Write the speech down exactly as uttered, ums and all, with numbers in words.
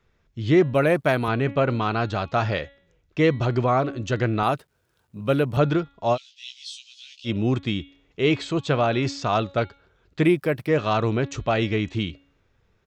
یہ بڑے پیمانے پر مانا جاتا ہے کہ بھگوان جگن ناتھ، بلبھدر اور دیوی سبھدرا کی مورتی ایک سو چوالیس سال تک تریکٹ کے غاروں میں چھپائی گئی تھی۔